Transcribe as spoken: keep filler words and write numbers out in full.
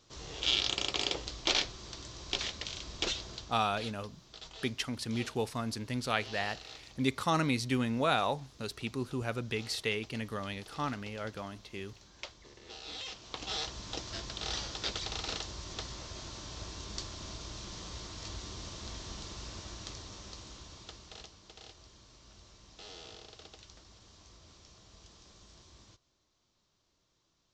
uh, you know, big chunks of mutual funds and things like that, and the economy is doing well, those people who have a big stake in a growing economy are going to